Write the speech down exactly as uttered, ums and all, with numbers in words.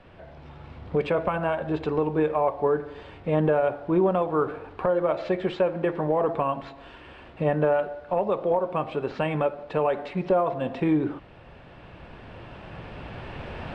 which I find that just a little bit awkward. And uh, we went over probably about six or seven different water pumps, and uh, all the water pumps are the same up till like two thousand two.